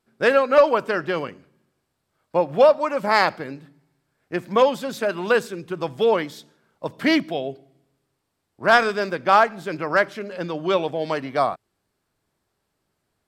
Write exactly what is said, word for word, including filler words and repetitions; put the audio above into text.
They don't know what they're doing. But what would have happened if Moses had listened to the voice of people rather than the guidance and direction and the will of Almighty God?